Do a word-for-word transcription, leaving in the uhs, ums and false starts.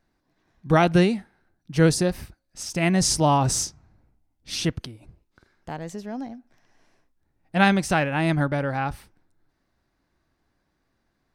Bradley Joseph Stanislaus Shipke. That is his real name. And I'm excited. I am her better half.